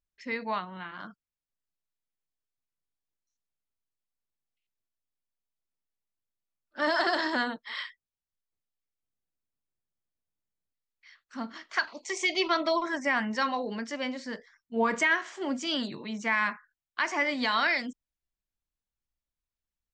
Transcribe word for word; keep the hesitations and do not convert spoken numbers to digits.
推广啦。哼，它这些地方都是这样，你知道吗？我们这边就是我家附近有一家，而且还是洋人